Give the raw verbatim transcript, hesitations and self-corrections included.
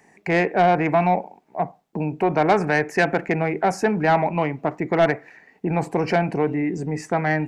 che arrivano appunto dalla Svezia, perché noi assembliamo, noi in particolare il nostro centro di smistamento